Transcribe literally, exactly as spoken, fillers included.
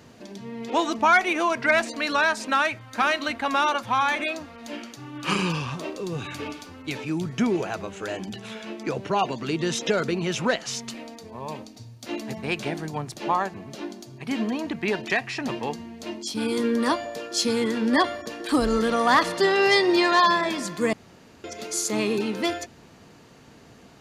Will the party who addressed me last night kindly come out of hiding? If you do have a friend, you're probably disturbing his rest. Oh, I beg everyone's pardon. I didn't mean to be objectionable. Chin up, chin up, put a little laughter in your eyes, Brett. Save it.